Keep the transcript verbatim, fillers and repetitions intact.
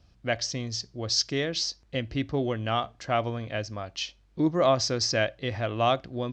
vaccines was scarce and people were not traveling as much. Uber also said it had logged one